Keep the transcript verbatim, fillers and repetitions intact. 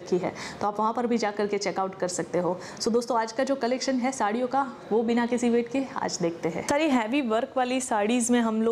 की है, तो आप वहाँ पर भी जा करके चेकआउट कर सकते हो। सो so, दोस्तों आज का जो कलेक्शन है साड़ियों का वो बिना किसी वेट के आज देखते हैं। सारी हैवी वर्क वाली साड़ीज़ में हम लोग